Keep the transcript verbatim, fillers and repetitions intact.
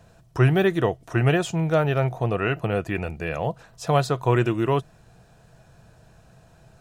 불멸의 기록, 불멸의 순간이라는 코너를 보내드렸는데요. 생활 속 거리두기로